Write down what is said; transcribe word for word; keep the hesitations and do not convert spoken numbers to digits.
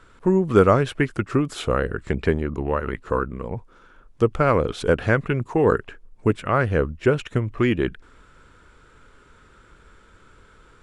"Prove that I speak the truth, sire," continued the wily cardinal. "The palace at Hampton Court, which I have just completed,